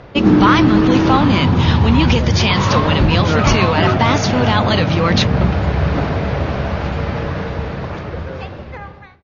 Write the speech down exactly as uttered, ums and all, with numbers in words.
Bi-monthly phone-in when you get the chance to win a meal for two at a fast food outlet of your choice.